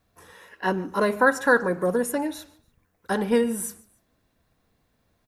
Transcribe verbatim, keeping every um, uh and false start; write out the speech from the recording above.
Um, and I first heard my brother sing it, and his